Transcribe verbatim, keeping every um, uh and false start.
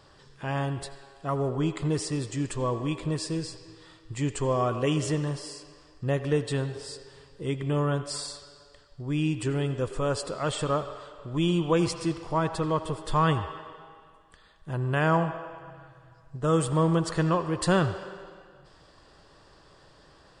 And our weaknesses, due to our weaknesses, due to our laziness, negligence, ignorance, we during the first ashra, we wasted quite a lot of time. And now, those moments cannot return.